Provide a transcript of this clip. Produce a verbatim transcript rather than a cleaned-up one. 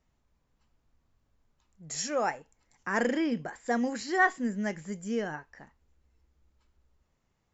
джой а рыба самый ужасный знак зодиака